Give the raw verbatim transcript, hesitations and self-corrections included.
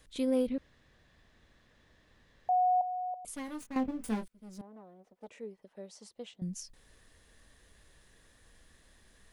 She laid her satisfied himself with his own eyes of the truth of her suspicions.